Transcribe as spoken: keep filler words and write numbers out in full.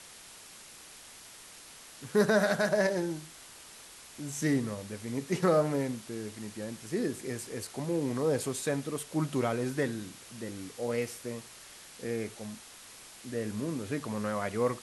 Sí, no, definitivamente, definitivamente. Sí, es, es, es como uno de esos centros culturales del, del oeste, eh, com- del mundo, sí, como Nueva York.